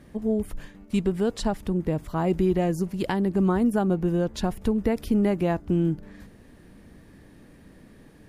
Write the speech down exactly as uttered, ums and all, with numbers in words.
Hof, die Bewirtschaftung der Freibäder sowie eine gemeinsame Bewirtschaftung der Kindergärten.